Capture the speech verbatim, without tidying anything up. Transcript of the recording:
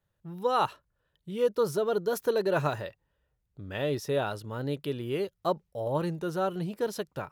वाह, ये तो ज़बरदस्त लग रहा है! मैं इसे आज़माने के लिए अब और इंतज़ार नहीं कर सकता।